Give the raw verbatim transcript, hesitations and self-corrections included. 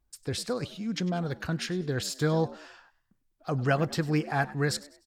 there's still a huge amount of the country. There's still a relatively at-risk